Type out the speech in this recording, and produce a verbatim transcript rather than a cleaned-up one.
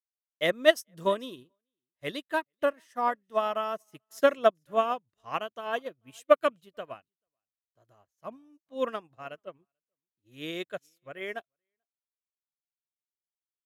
M S Dhoni helicopter shot द्वारा sixer लब्ध्वा भारताय विश्वकप् जितवान्, तदा सम्पूर्णं भारतम् एकस्वरेण